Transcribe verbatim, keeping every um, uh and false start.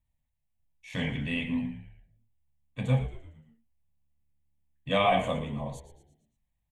Schön gelegen. Bitte? Ja, Einfamilienhaus.